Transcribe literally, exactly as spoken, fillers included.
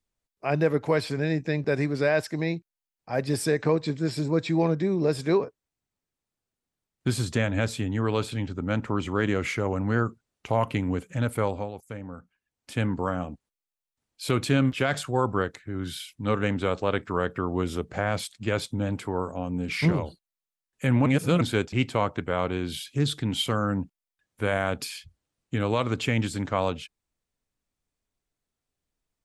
I never questioned anything that he was asking me. I just said, Coach, if this is what you want to do, let's do it. This is Dan Hesse, and you were listening to the Mentors Radio Show, and we're talking with N F L Hall of Famer Tim Brown. So, Tim, Jack Swarbrick, who's Notre Dame's athletic director, was a past guest mentor on this show. Mm. And one of the things that he talked about is his concern that, you know, a lot of the changes in college